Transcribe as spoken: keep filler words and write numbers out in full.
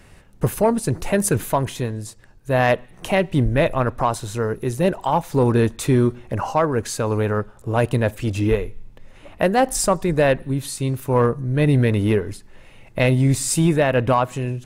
Performance-intensive functions that can't be met on a processor is then offloaded to a hardware accelerator like an F P G A. And that's something that we've seen for many, many years. And you see that adoption